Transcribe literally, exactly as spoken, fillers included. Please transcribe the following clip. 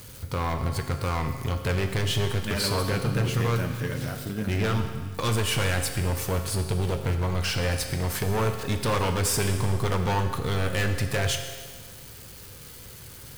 a, ezeket a, a tevékenységeket, vagy szolgáltatásokat. Igen. Az egy saját spin-off volt, azóta a Budapest Banknak saját spin-offja volt. Itt arról beszélünk, amikor a bank entitás